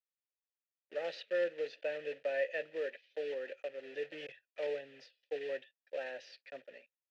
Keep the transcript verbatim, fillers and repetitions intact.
Rossford was founded by Edward Ford of the Libbey Owens Ford Glass Company.